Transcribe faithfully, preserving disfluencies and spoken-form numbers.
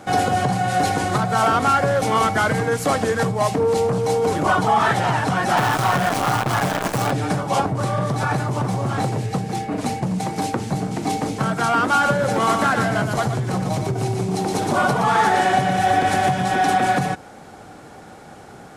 Mataramare mo karele sojere wobo. Iwo mo ya mataramare mo karele sojere wobo. Mataramare mo karele sojere wobo. Iwo mo ya